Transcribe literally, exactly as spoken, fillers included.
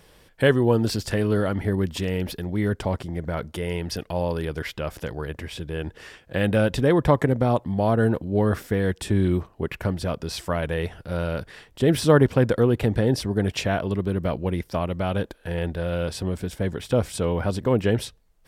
Hey everyone, this is Taylor. I'm here with James, and we are talking about games and all the other stuff that we're interested in. And uh, today we're talking about Modern Warfare two, which comes out this Friday. Uh, James has already played the early campaign, so we're going to chat a little bit about what he thought about it and uh, some of his favorite stuff. So how's it going, James?